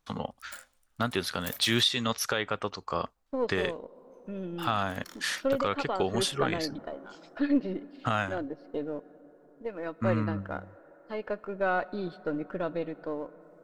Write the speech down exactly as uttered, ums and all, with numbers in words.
その、なんていうんですかね、重心の使い方とかそうで、そう。うんうん。はい。それだから結構でカバーす面るしかない白いですね。みたいな感じはい。なんですけど、でもやっうぱりなんかん。体格がいい人に比べると